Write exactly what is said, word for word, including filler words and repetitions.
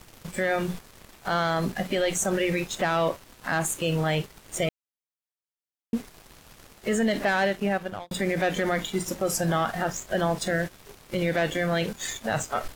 room. Um, I feel like somebody reached out asking, like, saying, isn't it bad if you have an altar in your bedroom? Aren't you supposed to not have an altar in your bedroom? Like, that's not